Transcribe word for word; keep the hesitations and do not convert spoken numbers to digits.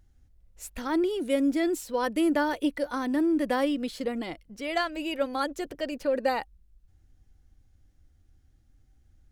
स्थानी व्यंजन सोआदें दा इक आनंददाई मिश्रण ऐ जेह्ड़ा मिगी रोमांचत करी छोड़दा ऐ।